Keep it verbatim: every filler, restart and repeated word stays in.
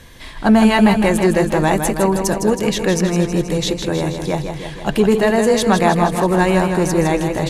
amellyel megkezdődött a Vájcika utca út- és közműépítési projektje. A kivitelezés magában foglalja a közvilágítás